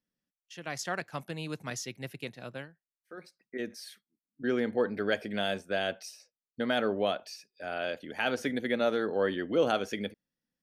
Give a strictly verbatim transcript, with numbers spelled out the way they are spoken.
Should I start a company with my significant other? First, it's really important to recognize that no matter what, uh, if you have a significant other or you will have a significant